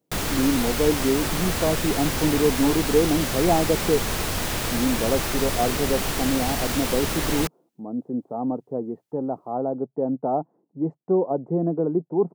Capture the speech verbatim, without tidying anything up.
ನೀನು ಮೊಬೈಲ್ಗೆ ಈ ಪಾಟಿ ಅಂದ್ಕೊಂಡಿರೋದು ನೋಡಿದ್ರೆ ನಂಗೆ ಭಯ ಆಗತ್ತೆ. ನೀನು ಬಳಸ್ತಿರೋ ಅರ್ಧದಷ್ಟು ಸಮಯ ಅದನ್ನ ಬಳಸಿದ್ರು ಮನಸ್ಸಿನ ಸಾಮರ್ಥ್ಯ ಎಷ್ಟೆಲ್ಲ ಹಾಳಾಗುತ್ತೆ ಅಂತ ಎಷ್ಟೋ ಅಧ್ಯಯನಗಳಲ್ಲಿ ತೋರಿಸ್ಕೊಟ್ಟಿದೆ.